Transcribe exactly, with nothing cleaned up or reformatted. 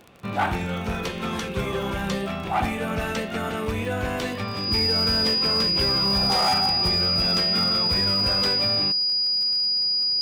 We don't have it, no, we don't have it. We don't have it, no, no, we don't have it. We don't have it, no, we don't have it.